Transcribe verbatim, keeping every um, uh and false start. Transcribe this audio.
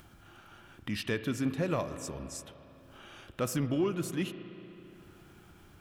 Die Städte sind heller als sonst. Das Symbol des Lichts